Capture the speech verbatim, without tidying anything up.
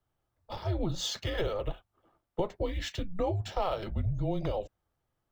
I was scared, but wasted no time in going out.